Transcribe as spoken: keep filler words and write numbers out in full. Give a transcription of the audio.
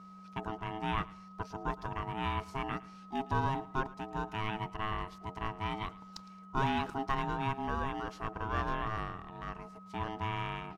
Esto comprende, por supuesto, una variedad de zonas y todo el pórtico que hay detrás, detrás de ella. Hoy en Junta de Gobierno hemos aprobado la, la recepción de